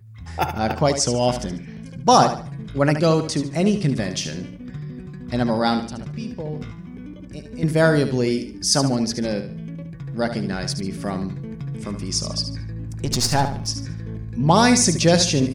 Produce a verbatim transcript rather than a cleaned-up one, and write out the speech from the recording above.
uh, quite so often. But when I go to any convention and I'm around a ton of people, invariably someone's going to recognize me from, from Vsauce. It just happens. My suggestion